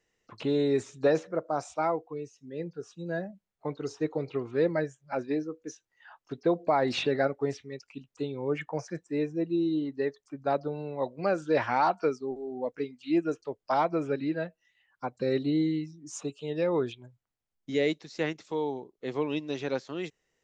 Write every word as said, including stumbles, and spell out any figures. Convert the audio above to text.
Porque se desse para passar o conhecimento assim, né? Ctrl C, Ctrl V, mas às vezes para o teu pai chegar no conhecimento que ele tem hoje, com certeza ele deve ter dado um, algumas erratas ou aprendidas, topadas ali, né? Até ele ser quem ele é hoje, né? E aí, tu, se a gente for evoluindo nas gerações,